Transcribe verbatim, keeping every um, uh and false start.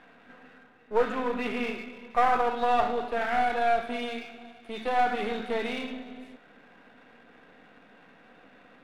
وجوده. قال الله تعالى في كتابه الكريم: